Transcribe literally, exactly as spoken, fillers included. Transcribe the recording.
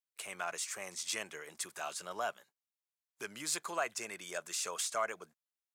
came out as transgender in two thousand eleven. The musical identity of the show started with